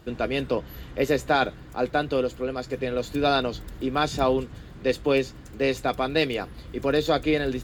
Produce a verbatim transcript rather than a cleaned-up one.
Ayuntamiento es estar al tanto de los problemas que tienen los ciudadanos y más aún después de esta pandemia. Y por eso aquí en el